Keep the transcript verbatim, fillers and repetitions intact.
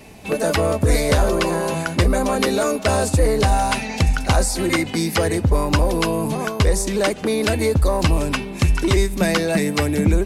Put up for prayer, oh. Make my money long past trailer. That's what they be for the promo. Person like me, not they come on. Live my life on the low.